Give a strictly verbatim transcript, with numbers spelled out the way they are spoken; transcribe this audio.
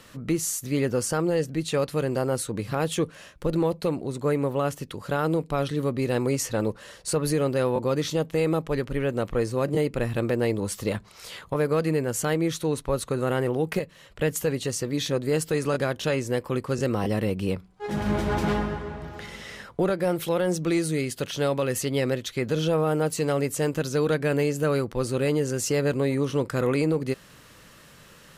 B I S dvije hiljade osamnaest bit će otvoren danas u Bihaću pod motom Uzgojimo vlastitu hranu, pažljivo birajmo ishranu, s obzirom da je ovogodišnja tema poljoprivredna proizvodnja i prehrambena industrija. Ove godine na sajmištu u sportskoj dvorani Luke predstavit će se više od dvjesto izlagača iz nekoliko zemalja regije. Uragan Florence blizu je istočne obale Sjedinjenih Američkih Država. Nacionalni centar za uragane izdao je upozorenje za sjevernu i južnu Karolinu gdje